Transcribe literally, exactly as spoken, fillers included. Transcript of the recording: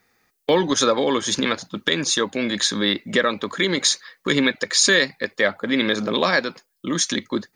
Olgu seda voolu siis nimetatud pensiopungiks või gerontokrimiks, põhimõtteks see, et eakad inimesed on lahedad, lustlikud